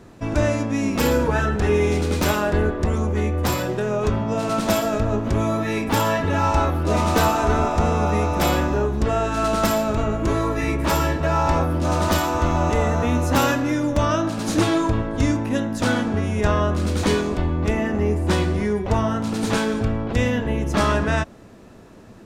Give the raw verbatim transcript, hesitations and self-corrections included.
Baby, you and me got a groovy kind of love. Groovy kind of love. We got a groovy kind of love. Groovy kind of love. Anytime you want to, you can turn me on to anything you want to, anytime.